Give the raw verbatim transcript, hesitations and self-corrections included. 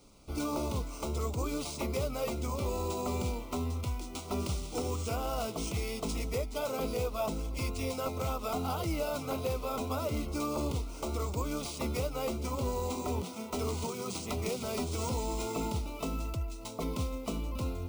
Другую себе найду. Удачи тебе, королева, иди направо, а я налево пойду. Другую себе найду, другую себе найду.